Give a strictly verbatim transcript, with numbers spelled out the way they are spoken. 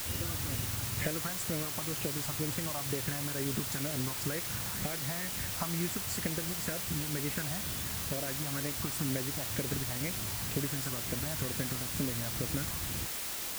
Hello friends, मैं आपका दोस्त चौधरी सत्यम सिंह और आप देख रहे हैं मेरा यूट्यूब चैनल अनबॉक्स लाइव। आज हैं हम यूसुफ सिकंदर के साथ, मैजिशियन हैं और आज ही हमारे कुछ मैजिक एक्ट करके दिखाएंगे। थोड़ी सी इनसे बात करते हैं, थोड़ा सा इंट्रोडक्शन देंगे आपको अपना।